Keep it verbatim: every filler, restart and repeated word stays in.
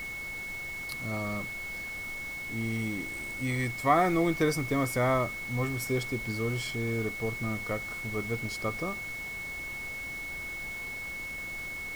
А, и, и това е много интересна тема. Сега, може би в следващите епизоди ще репортна как вървят нещата.